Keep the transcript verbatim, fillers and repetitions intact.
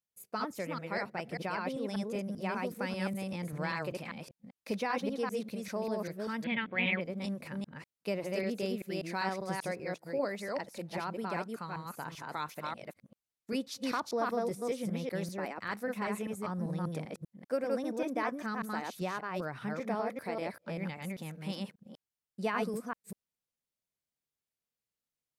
Sponsored in part by Kajabi, LinkedIn, Yahoo Finance, and Rakuten. Kajabi gives you control of your content, brand, and income. Get a thirty-day free trial to start your course at kajabi.com slash profiting. Reach top-level decision makers by advertising on LinkedIn. Go to linkedin.com slash yap for a one hundred dollars credit for your next campaign. Yahoo